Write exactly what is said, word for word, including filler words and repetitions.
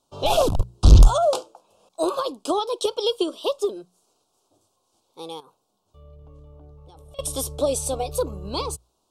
Oh! Oh my god, I can't believe you hit him! I know. Now fix this place, Summer, it's a mess!